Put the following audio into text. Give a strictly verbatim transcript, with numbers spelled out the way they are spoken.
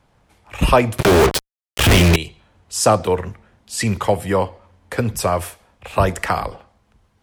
Rhaid bod rheini Sadwrn sy'n cofio cyntaf rhaid cael.